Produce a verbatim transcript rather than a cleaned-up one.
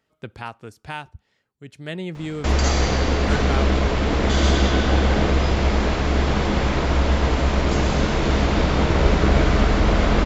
The Pathless Path, which many of you have heard about.